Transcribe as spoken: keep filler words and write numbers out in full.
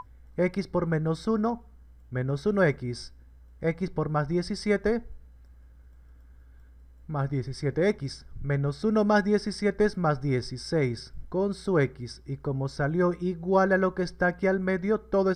X por menos uno, menos uno x. X por más diecisiete, más diecisiete x. Menos uno más diecisiete es más dieciséis, con su x. Y como salió igual a lo que está aquí al medio, todo